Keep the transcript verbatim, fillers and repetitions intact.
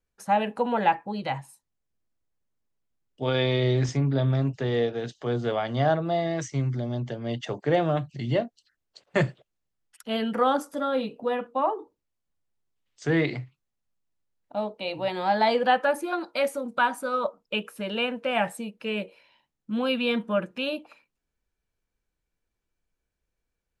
saber cómo la cuidas. Pues simplemente después de bañarme, simplemente me echo crema y ya. En rostro y cuerpo. Sí, Ok, bueno, la hidratación es un paso excelente, así que muy bien por ti.